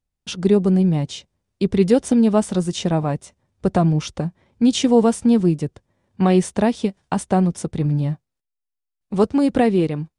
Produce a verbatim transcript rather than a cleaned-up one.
Ш гребаный мяч. И придется мне вас разочаровать, потому что ничего у вас не выйдет, мои страхи останутся при мне. Вот мы и проверим,